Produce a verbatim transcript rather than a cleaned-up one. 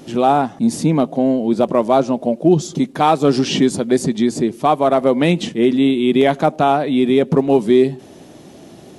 lá em cima com os aprovados no concurso, que caso a Justiça decidisse favoravelmente, ele iria acatar e iria promover